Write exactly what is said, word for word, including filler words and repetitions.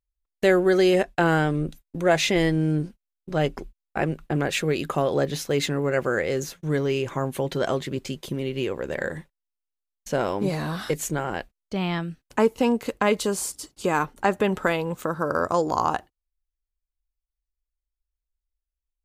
they're really um, Russian, like, I'm I'm not sure what you call it, legislation or whatever is really harmful to the L G B T community over there. So yeah, it's not. Damn. I think I just, yeah, I've been praying for her a lot.